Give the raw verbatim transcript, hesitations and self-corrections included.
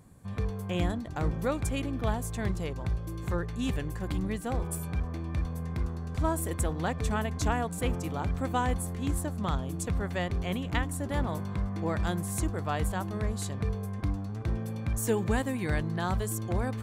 and a rotating glass turntable for even cooking results. Plus, its electronic child safety lock provides peace of mind to prevent any accidental or unsupervised operation. So whether you're a novice or a